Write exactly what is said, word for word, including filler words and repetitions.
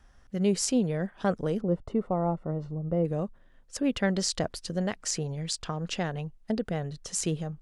The new senior, Huntley, lived too far off for his lumbago, so he turned his steps to the next senior's, Tom Channing, and demanded to see him.